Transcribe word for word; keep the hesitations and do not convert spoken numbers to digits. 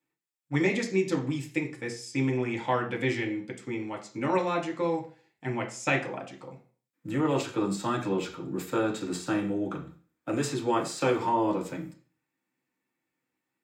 We may just need to rethink this seemingly hard division between what's neurological and what's psychological. Neurological and psychological refer to the same organ, and this is why it's so hard, I think.